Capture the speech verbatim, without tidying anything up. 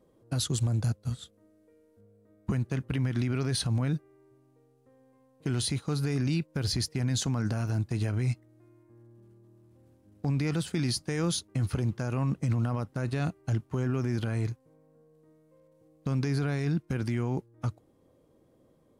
a sus mandatos. Cuenta el primer libro de Samuel que los hijos de Elí persistían en su maldad ante Yahvé. Un día los filisteos enfrentaron en una batalla al pueblo de Israel, donde Israel perdió a,